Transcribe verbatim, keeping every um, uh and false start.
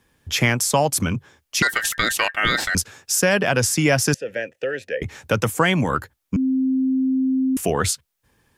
Chance Saltzman, chief of space operations, said at a C S I S event Thursday that the framework force